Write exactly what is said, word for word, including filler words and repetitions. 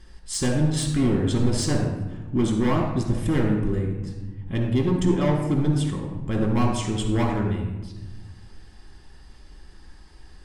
Seven spears on the seventh was wrought as the fairy blades, and given to Elf the minstrel by the monstrous water maids.